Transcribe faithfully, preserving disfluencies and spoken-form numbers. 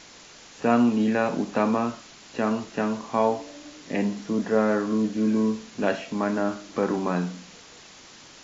Sang Nila Utama, Chan Chang How, and Sundarajulu Lakshmana Perumal.